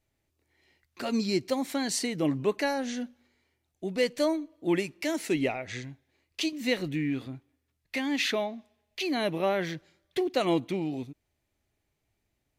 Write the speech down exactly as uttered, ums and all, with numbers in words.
Comme y est enfincé dans le bocage, au béton, au lait qu'un feuillage, qu'une verdure, qu'un champ, qu'un imbrage, tout alentour.